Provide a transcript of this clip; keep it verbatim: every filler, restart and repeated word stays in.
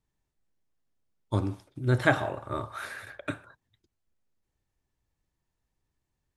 哦，那太好了啊。